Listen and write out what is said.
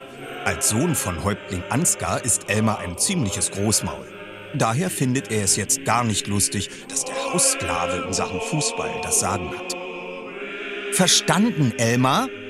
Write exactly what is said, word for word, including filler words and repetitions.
Als Sohn von Häuptling Ansgar ist Elmar ein ziemliches Großmaul. Daher findet er es jetzt gar nicht lustig, dass der Haussklave in Sachen Fußball das Sagen hat. Verstanden, Elmar?